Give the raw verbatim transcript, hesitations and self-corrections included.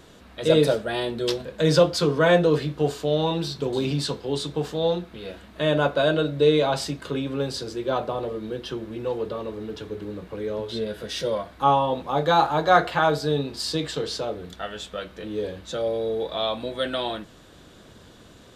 It's if, up to Randall. It's up to Randall if he performs the way he's supposed to perform. Yeah. And at the end of the day, I see Cleveland, since they got Donovan Mitchell. We know what Donovan Mitchell could do in the playoffs. Yeah, for sure. Um, I got I got Cavs in six or seven. I respect it. Yeah. So uh, moving on.